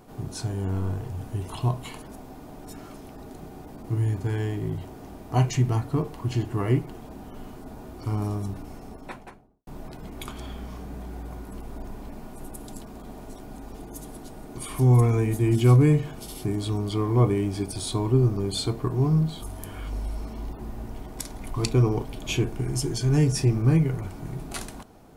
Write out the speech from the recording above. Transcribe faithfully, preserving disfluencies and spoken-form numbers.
It's a, uh, a clock with a battery backup, which is great. Um, four L E D jobby. These ones are a lot easier to solder than those separate ones. I don't know what the chip is. It's an eighteen mega, I think.